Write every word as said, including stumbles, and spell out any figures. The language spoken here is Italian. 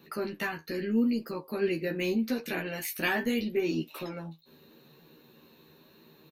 Il contatto è l'unico collegamento tra la strada e il veicolo.